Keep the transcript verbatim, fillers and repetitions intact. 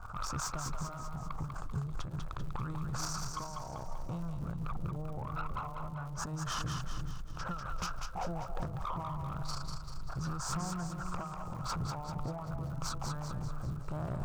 Existence Egypt, Greece, Gaul, England, war, colonization, church, court, and commerce. As with so many flowers, was born in its grave and dead.